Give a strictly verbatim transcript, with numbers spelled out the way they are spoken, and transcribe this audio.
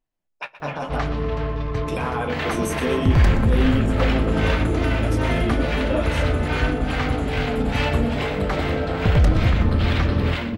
Claro, pues es que ahí, ahí es como las películas.